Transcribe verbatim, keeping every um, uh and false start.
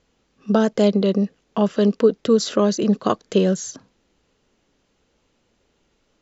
bartenders often put two straws in cocktails